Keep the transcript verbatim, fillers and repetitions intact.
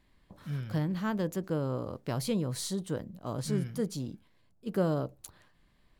嗯，可能他的这个表现有失准，呃，是自己一个